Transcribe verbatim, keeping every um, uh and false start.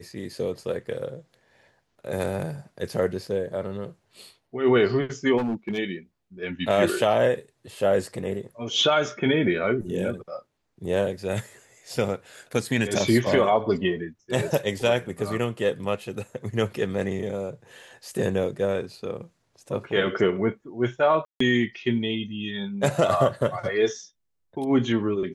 see, so it's like uh, uh, it's hard to say. I don't know. Wait, wait, who's the only Canadian? The M V P Uh, race. Shy, Shy's Canadian. Oh, Shy's Canadian. I didn't Yeah, remember that. yeah, exactly. So it puts me in a Yeah, tough so you feel spot. obligated to support Exactly, him, because we huh? don't get much of that. We don't get many uh standout guys, so it's a tough Okay, one. okay. With without the Canadian uh bias, who would you really